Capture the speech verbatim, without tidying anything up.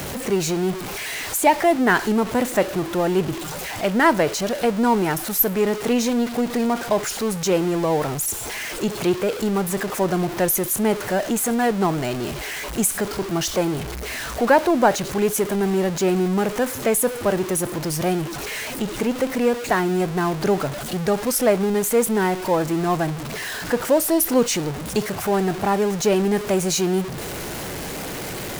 Три жени. Всяка една има перфектното алиби. Една вечер, едно място събира три жени, които имат общо с Джейми Лоуренс. И трите имат за какво да му търсят сметка и са на едно мнение. Искат отмъщение. Когато обаче полицията намира Джейми мъртъв, те са първите заподозрени. И трите крият тайни една от друга. И до последно не се знае кой е виновен. Какво се е случило и какво е направил Джейми на тези жени?